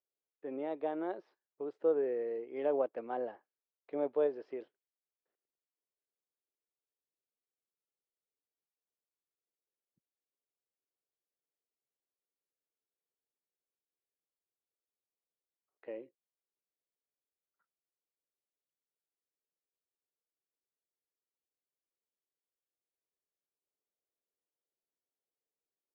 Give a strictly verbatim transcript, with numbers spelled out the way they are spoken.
Tenía ganas justo de ir a Guatemala. ¿Qué me puedes decir? Ok.